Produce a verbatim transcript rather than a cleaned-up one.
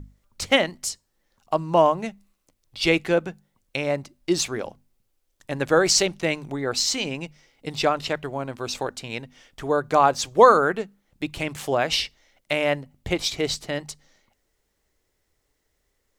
tent among Jacob and Israel. And the very same thing we are seeing in John chapter one and verse fourteen, to where God's word became flesh and pitched his tent